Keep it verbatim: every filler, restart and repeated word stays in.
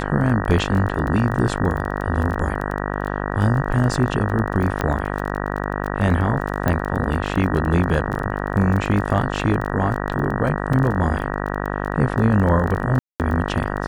her ambition to leave this world a little brighter by the passage of her brief life, and how thankfully she would leave Edward, whom she thought she had brought to a right frame of mind, if Leonora would only give him a chance.